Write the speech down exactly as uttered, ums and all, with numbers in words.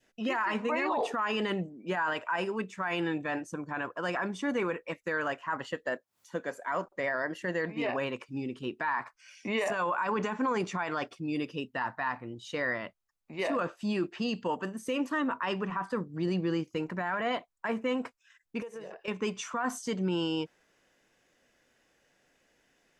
Yeah, I think real. I would try and, in, yeah, like I would try and invent some kind of, like, I'm sure they would, if they're like have a ship that took us out there, I'm sure there'd be yeah. a way to communicate back. Yeah. So I would definitely try to like communicate that back and share it yeah. to a few people. But at the same time, I would have to really, really think about it, I think, because if, yeah. if they trusted me,